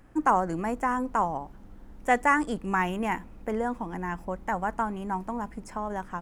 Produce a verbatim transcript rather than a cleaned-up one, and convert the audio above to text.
ต่อหรือไม่จ้างต่อจะจ้างอีกไหมเนี่ยเป็นเรื่องของอนาคตแต่ว่าตอนนี้น้องต้องรับผิดชอบแล้วค่ะ